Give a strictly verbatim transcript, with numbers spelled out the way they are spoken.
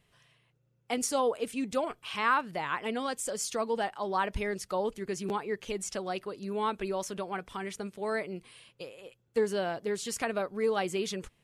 And so if you don't have that, and I know that's a struggle that a lot of parents go through because you want your kids to like what you want, but you also don't want to punish them for it. And it, it, there's a there's just kind of a realization